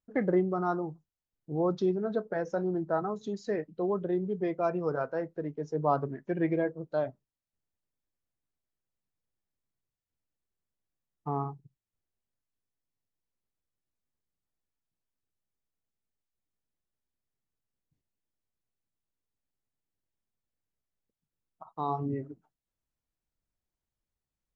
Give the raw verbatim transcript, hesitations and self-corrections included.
कि ड्रीम बना लूं। वो चीज ना, जब पैसा नहीं मिलता ना उस चीज से, तो वो ड्रीम भी बेकार ही हो जाता है एक तरीके से, बाद में फिर रिग्रेट होता है। हाँ। हाँ ये